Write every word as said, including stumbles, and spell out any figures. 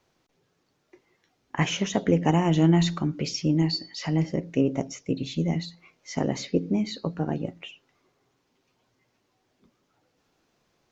Això s'aplicarà a zones com piscines, sales d'activitats dirigides, sales fitness o pavellons.